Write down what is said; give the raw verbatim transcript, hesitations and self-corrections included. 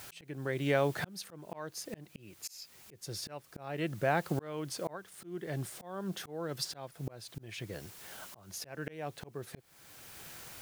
Michigan Radio comes from Arts and Eats. It's a self-guided backroads art, food, and farm tour of Southwest Michigan on Saturday, October fifth.